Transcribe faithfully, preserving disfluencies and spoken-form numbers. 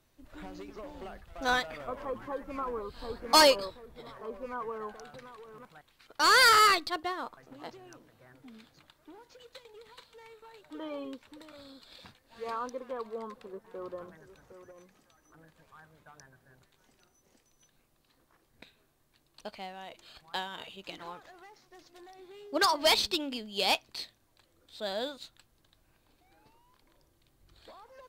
Has he got black back? Right. Okay, take him at will. Take him at will. Take him at will. Ah! I tapped out. What are you doing? What are you doing? You have no right. Please, please. Yeah, I'm gonna get warm for this building. I'm I haven't done anything. Okay, right. Uh, you're getting warm. We're not arresting you yet, sirs. Well, I'm